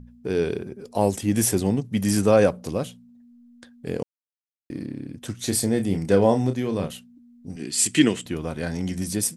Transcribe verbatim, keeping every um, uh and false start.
E, altı yedi sezonluk bir dizi daha yaptılar. E, e, Türkçesi ne diyeyim? Devam mı diyorlar? E, spin-off diyorlar yani İngilizcesi.